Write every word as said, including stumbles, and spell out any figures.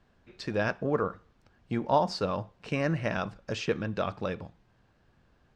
to that order. You also can have a shipment dock label.